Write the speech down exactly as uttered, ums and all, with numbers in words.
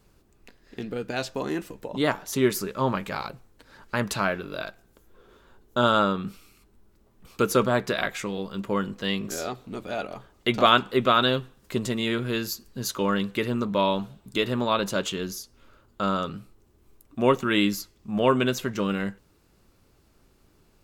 In both basketball and football. Yeah, seriously. Oh, my God. I'm tired of that. Um, But so back to actual important things. Yeah, Nevada. Igban- Igbanu, continue his, his scoring. Get him the ball. Get him a lot of touches. Um, more threes. More minutes for Joyner.